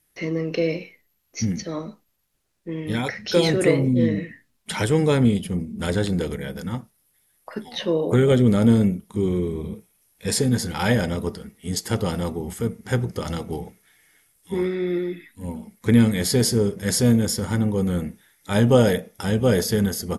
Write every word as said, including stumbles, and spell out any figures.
되는 게 음. 진짜 음, 그 약간 기술의 좀 예, 자존감이 좀 낮아진다 그래야 되나? 그쵸. 그래가지고 나는 그 에스엔에스를 아예 안 하거든. 인스타도 안 하고, 페, 페북도 안 하고, 어, 음, 어, 그냥 에스엔에스, 에스엔에스 하는 거는 알바, 알바 에스엔에스밖에